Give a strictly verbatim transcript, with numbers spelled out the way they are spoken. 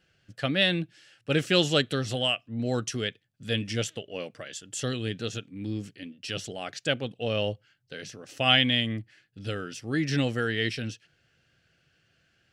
come in, but it feels like there's a lot more to it than just the oil price. It certainly doesn't move in just lockstep with oil. There's refining, there's regional variations.